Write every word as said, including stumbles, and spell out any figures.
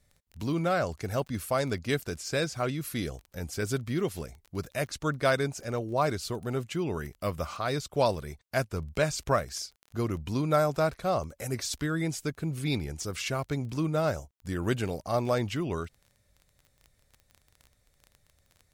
Blue Nile can help you find the gift that says how you feel and says it beautifully, with expert guidance and a wide assortment of jewelry of the highest quality at the best price. Go to Blue Nile dot com and experience the convenience of shopping Blue Nile, the original online jeweler.